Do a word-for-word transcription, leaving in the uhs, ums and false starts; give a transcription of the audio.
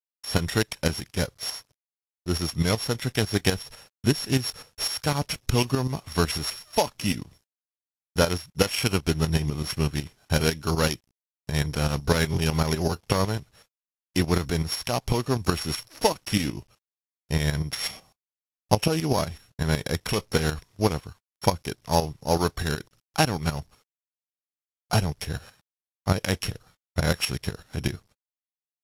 male-centric as it gets. This is male-centric as it gets. This is Scott Pilgrim versus Fuck You. That is that should have been the name of this movie. Had Edgar Wright and uh, Brian Lee O'Malley worked on it. It would have been Scott Pilgrim versus Fuck You. And I'll tell you why. And I, I clipped there. Whatever. Fuck it. I'll I'll repair it. I don't know. I don't care. I, I care. I actually care. I do.